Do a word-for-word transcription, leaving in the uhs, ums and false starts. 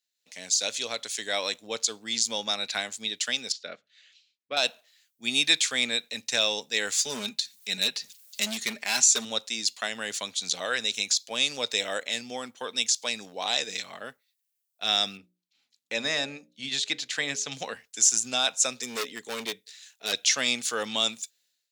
kind of stuff. You'll have to figure out like what's a reasonable amount of time for me to train this stuff. But we need to train it until they are fluent in it. And you can ask them what these primary functions are, and they can explain what they are, and more importantly, explain why they are. Um, and then you just get to train it some more. This is not something that you're going to uh, train for a month